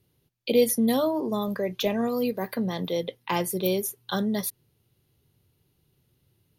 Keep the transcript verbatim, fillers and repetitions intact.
It is no longer generally recommended as it is unnecessary.